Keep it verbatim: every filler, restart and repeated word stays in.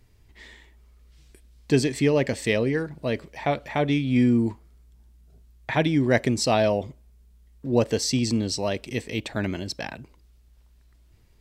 Does it feel like a failure? Like how, how do you, how do you reconcile what the season is like if a tournament is bad?